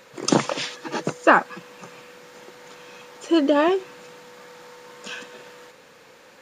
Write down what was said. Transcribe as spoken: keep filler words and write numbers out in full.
So, today,